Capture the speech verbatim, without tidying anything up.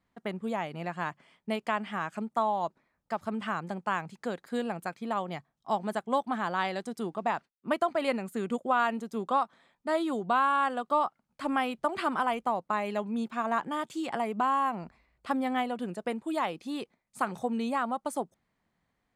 จะเป็นผู้ใหญ่นี่แหละค่ะในการหาคำตอบกับคำถามต่างๆที่เกิดขึ้นหลังจากที่เราเนี่ยออกมาจากโลกมหาลัยแล้วจู่ๆก็แบบไม่ต้องไปเรียนหนังสือทุกวันจู่ๆก็ได้อยู่บ้านแล้วก็ทำไมต้องทำอะไรต่อไปเรามีภาระหน้าที่อะไรบ้างทำยังไงเราถึงจะเป็นผู้ใหญ่ที่สังคมนิยามว่าประสบ